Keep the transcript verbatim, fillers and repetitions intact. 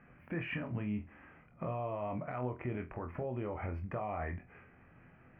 efficiently um, allocated portfolio has died.